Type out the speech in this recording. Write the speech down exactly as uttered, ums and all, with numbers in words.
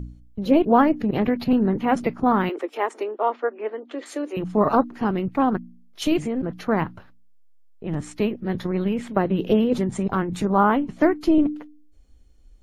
J Y P Entertainment has declined the casting offer given to Suzy for upcoming promo, She's in the Trap. In a statement released by the agency on July thirteenth,